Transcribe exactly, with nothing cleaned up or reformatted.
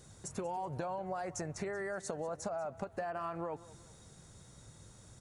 To all dome lights interior, so let's uh, put that on real quick.